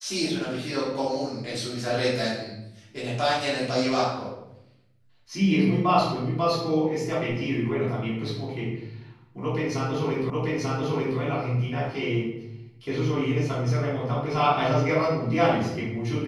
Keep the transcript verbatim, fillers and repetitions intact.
Sí, es un apellido común en Zubizarreta, en, en España, en el País Vasco. Sí, es muy vasco, es muy vasco este apellido. Y bueno, también pues como que uno pensando sobre todo, uno pensando sobre todo en la Argentina, que, que esos orígenes también se remontan pues a, a esas guerras mundiales, que muchos